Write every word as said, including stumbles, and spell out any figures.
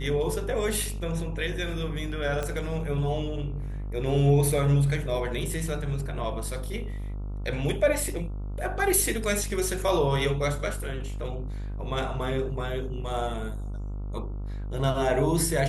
E eu ouço até hoje, então são treze anos ouvindo ela, só que eu não, eu não, eu não ouço as músicas novas, nem sei se ela tem música nova, só que é muito parecido, é parecido com esse que você falou, e eu gosto bastante. Então, uma, uma, uma, uma Ana Larousse